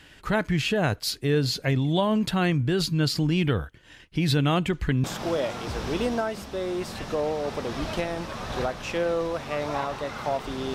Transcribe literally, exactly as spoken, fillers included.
Crapuchettes is a longtime business leader. He's an entrepreneur. Square is a really nice space to go over the weekend to like chill, hang out, get coffee.